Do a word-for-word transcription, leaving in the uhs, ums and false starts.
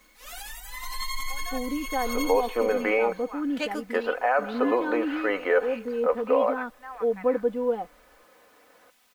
Most human beings is an absolutely free gift of God.